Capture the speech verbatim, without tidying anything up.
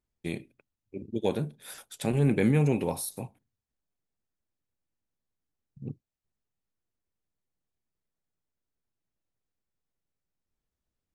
예, 모르거든. 그래서 작년에 몇 명 정도 왔어?